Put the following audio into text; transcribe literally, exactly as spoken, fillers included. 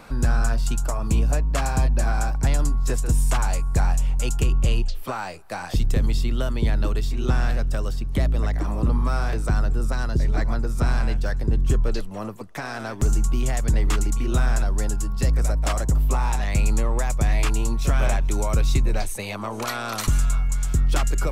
Nah, she call me her dada. I am just a side guy, aka fly guy. She tell me she love me, I know that she lying. I tell her she capping like I'm on the mind. Designer, designer, she like my design. They jacking the dripper, that's one of a kind. I really be having, they really be lying. I rented the jet cause I thought I could fly. I ain't a rapper, I ain't even trying, but I do all the shit that I say in my rhymes. Drop the cup.